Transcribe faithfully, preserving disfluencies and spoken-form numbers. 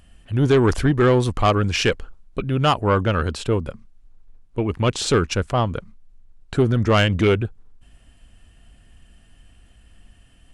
I knew there were three barrels of powder in the ship, but knew not where our gunner had stowed them. But with much search I found them, two of them dry and good,